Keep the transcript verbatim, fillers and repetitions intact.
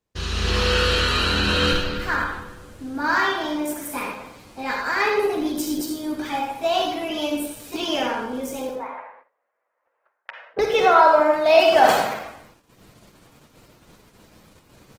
Hi, my name is Cassandra, and I'm going to be teaching you Pythagorean theorem using Lego. Look at all our Lego.